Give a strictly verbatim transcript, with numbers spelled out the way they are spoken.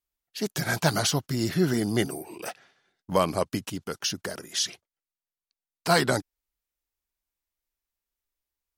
Sittenhän tämä sopii hyvin minulle, vanha pikipöksy kärisi. Taidan